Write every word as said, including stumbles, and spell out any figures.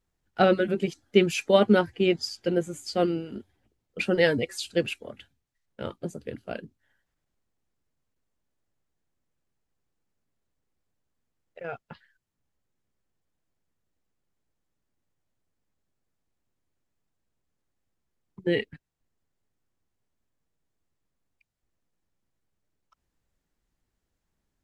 Aber wenn man wirklich dem Sport nachgeht, dann ist es schon, schon eher ein Extremsport. Ja, das auf jeden Fall. Ja. Nee.